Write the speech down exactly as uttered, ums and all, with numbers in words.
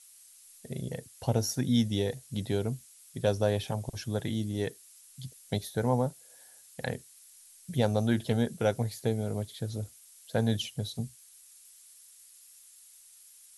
E, parası iyi diye gidiyorum. Biraz daha yaşam koşulları iyi diye gitmek istiyorum ama yani bir yandan da ülkemi bırakmak istemiyorum açıkçası. Sen ne düşünüyorsun?